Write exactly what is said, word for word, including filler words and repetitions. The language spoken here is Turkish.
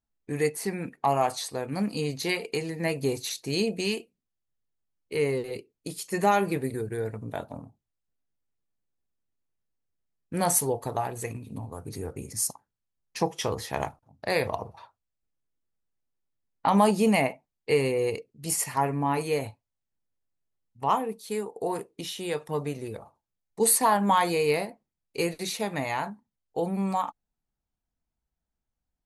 üretim araçlarının iyice eline geçtiği bir e, iktidar gibi görüyorum ben onu. Nasıl o kadar zengin olabiliyor bir insan? Çok çalışarak. Eyvallah. Ama yine e, bir sermaye var ki o işi yapabiliyor. Bu sermayeye erişemeyen, onunla